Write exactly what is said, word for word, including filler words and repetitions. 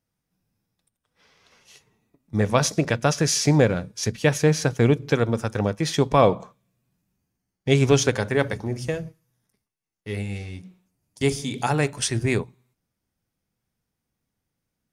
Με βάση την κατάσταση σήμερα, σε ποια θέση θα θεωρείτε θα τερματίσει ο ΠΑΟΚ? Έχει δώσει δεκατρία παιχνίδια ε, και έχει άλλα είκοσι δύο.